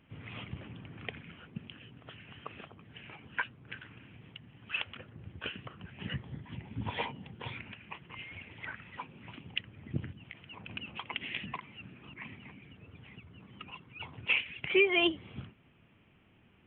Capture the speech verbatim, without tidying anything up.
Susie.